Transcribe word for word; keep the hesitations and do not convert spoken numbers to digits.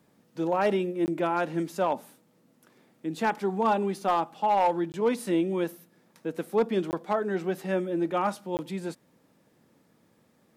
delighting in God himself. In chapter one, we saw Paul rejoicing with that the Philippians were partners with him in the gospel of Jesus.